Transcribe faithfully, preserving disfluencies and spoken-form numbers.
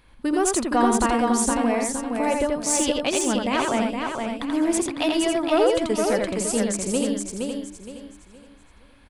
We must have gone by them somewhere, for I don't see anyone that way, and there isn't any other road to the circus, seems to me.